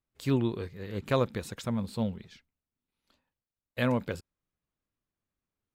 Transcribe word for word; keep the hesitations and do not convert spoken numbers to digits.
aquilo, aquela peça que estava no São Luís era uma peça